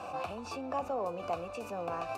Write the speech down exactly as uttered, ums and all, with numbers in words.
返信画像を見た道順は